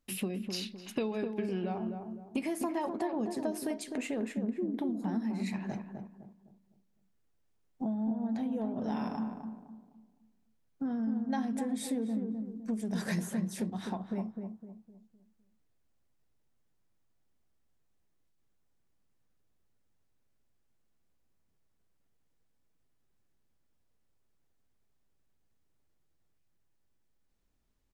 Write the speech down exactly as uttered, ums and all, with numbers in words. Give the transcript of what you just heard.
Switch，所以我也不知道。你可以送在我，但是我知道 Switch 不是有什么运动环还是啥的。哦，它有啦。嗯，那还真是有点不知道该送什么好嘞。